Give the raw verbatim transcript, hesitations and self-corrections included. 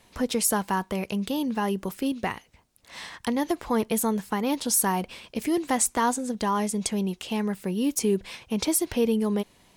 Put yourself out there and gain valuable feedback. Another point is on the financial side. If you invest thousands of dollars into a new camera for YouTube, anticipating you'll make